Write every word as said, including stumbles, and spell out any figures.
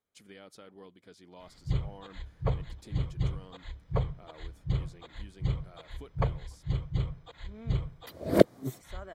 of the outside world because he lost his arm and continued to drum uh, with using using uh, foot pedals. Mm. I saw that.